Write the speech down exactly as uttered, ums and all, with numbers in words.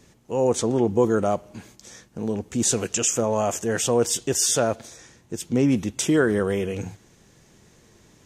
Oh, it's a little boogered up, and a little piece of it just fell off there. So it's it's uh, it's maybe deteriorating.